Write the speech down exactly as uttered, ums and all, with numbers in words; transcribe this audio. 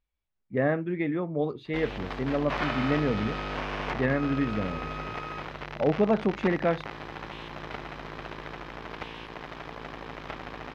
Genel müdür geliyor mol şey yapıyor. Senin anlattığını dinlemiyor bile. Genel müdürü izlemeye başlıyor. O kadar çok şeyle karşı